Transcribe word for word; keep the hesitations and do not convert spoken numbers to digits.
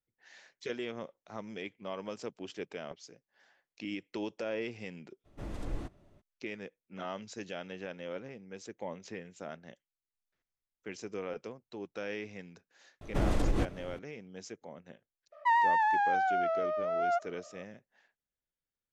चलिए ह- हम एक नॉर्मल सा पूछ लेते हैं आपसे कि तोताए हिंद के न- नाम से जाने जाने वाले इनमें से कौन से इंसान हैं। फिर से दोहराता हूँ, तोताए हिंद के नाम से जाने वाले इनमें से कौन है। तो आपके पास जो विकल्प हैं वो इस तरह से हैं।